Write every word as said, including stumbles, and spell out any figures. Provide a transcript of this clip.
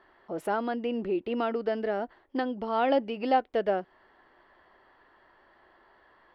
ಹೊಸಾ ಮಂದಿನ್ ಭೇಟಿ ಮಾಡೂದಂದ್ರ ನಂಗ್ ಭಾಳ ದಿಗಿಲಾಗ್ತದ.